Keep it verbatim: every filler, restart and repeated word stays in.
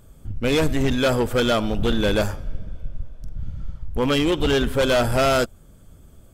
من يهده الله فلا مضل له ومن يضلل فلا هادي